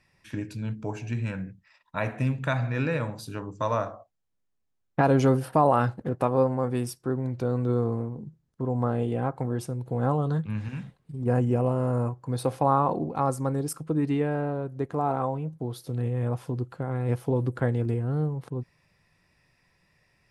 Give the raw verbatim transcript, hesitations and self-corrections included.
inscrito no imposto de renda. Aí tem o Carnê-Leão, você já ouviu falar? Cara, eu já ouvi falar. Eu tava uma vez perguntando por uma I A, conversando com ela, né? Uhum. E aí ela começou a falar o- as maneiras que eu poderia declarar um imposto, né? Ela falou do, car... ela falou do carnê-leão, falou